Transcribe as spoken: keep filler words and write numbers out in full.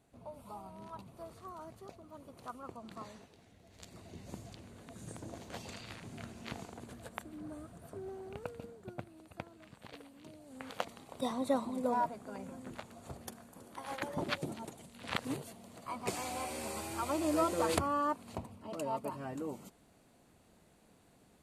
Oh God, there's aja perempuan kejam lah kompau. Dạ rồi không luôn.เอาไว้ในรถเหรอครับไปถ่ายรูป